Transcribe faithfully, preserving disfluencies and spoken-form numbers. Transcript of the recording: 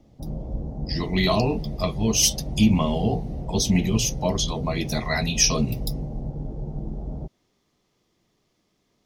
Juliol, agost i Maó, els millors ports del Mediterrani són.